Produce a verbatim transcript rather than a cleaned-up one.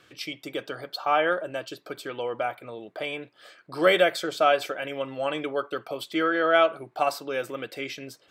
cheat to get their hips higher, and that just puts your lower back in a little pain. Great exercise for anyone wanting to work their posterior out who possibly has limitations